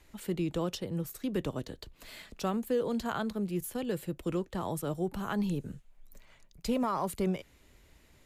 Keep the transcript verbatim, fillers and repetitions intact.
für die deutsche Industrie bedeutet. Trump will unter anderem die Zölle für Produkte aus Europa anheben. Thema auf dem